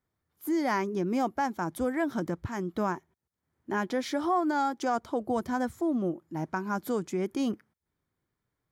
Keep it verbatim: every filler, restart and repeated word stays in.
自然也没有办法做任何的判断。那这时候呢，就要透过他的父母来帮他做决定。